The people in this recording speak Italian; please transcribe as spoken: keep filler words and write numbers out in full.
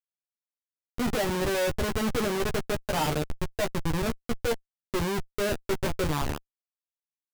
In genere è presente la musica teatrale, spesso di Messico, Fenice e Guatemala.